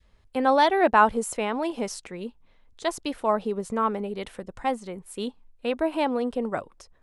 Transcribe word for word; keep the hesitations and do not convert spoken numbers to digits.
In a letter about his family history, just before he was nominated for the presidency, Abraham Lincoln wrote,